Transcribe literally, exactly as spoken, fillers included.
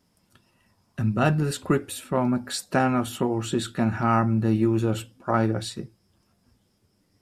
Embedded scripts from external sources can harm the user's privacy.